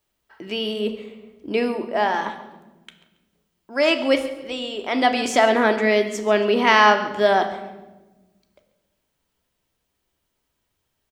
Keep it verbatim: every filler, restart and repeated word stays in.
the new uh, rig with the N W seven hundreds, when we have the